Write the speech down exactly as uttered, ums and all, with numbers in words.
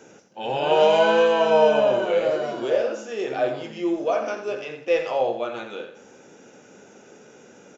Oh, very well said. I give you one hundred and ten or one hundred.